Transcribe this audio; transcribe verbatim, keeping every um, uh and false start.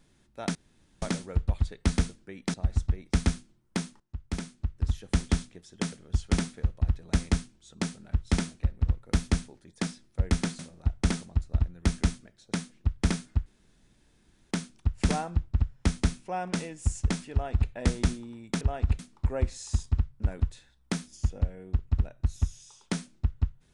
that kind of robotic sort of beats, ice beats. The shuffle just gives it a bit of a swing feel by delaying some of the notes. And again, we won't go into full details. Very, very similar to that. We'll come on to that in the regroove mixer section. Flam. Flam is, if you like, a if you like grace note. So let's